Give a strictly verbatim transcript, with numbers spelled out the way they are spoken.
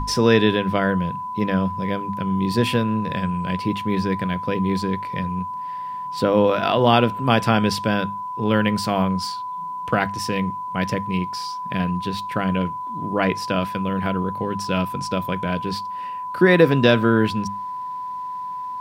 isolated environment, you know, like I'm, I'm a musician and I teach music and I play music. And so a lot of my time is spent learning songs, practicing my techniques, and just trying to write stuff and learn how to record stuff and stuff like that. Just creative endeavors and